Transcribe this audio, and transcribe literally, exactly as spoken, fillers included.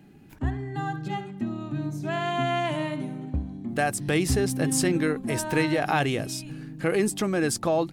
That's bassist and singer Estrella Arias. Her instrument is called